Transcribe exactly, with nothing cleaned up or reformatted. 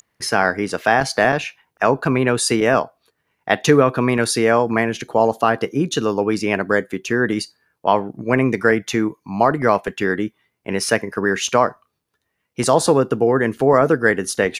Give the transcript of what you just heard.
sire. He's a fast dash, El Camino C L. At two, El Camino C L managed to qualify to each of the Louisiana-bred futurities while winning the Grade two Mardi Gras futurity in his second career start. He's also lit the board in four other graded stakes